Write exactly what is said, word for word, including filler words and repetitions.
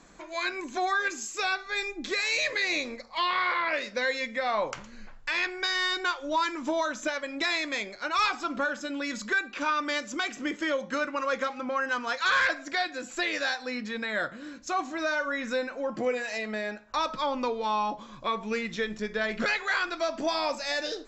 one forty-seven Gaming! Alright, there you go. M N one forty-seven Gaming, an awesome person, leaves good comments, makes me feel good when I wake up in the morning. I'm like, ah, it's good to see that Legionnaire. So for that reason, we're putting Amen up on the wall of Legion today. Big round of applause, Eddie.